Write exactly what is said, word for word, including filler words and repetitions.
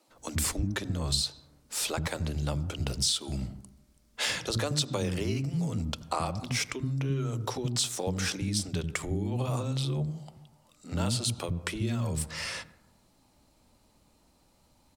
und Funken aus flackernden Lampen dazu. Das Ganze bei Regen und Abendstunde, kurz vorm Schließen der Tore also, nasses Papier auf